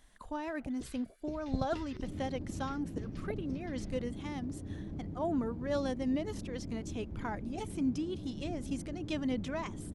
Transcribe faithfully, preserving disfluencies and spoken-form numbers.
Choir are gonna sing four lovely, pathetic songs that are pretty near as good as hymns. And oh, Marilla, the minister is gonna take part. Yes, indeed he is. He's gonna give an address.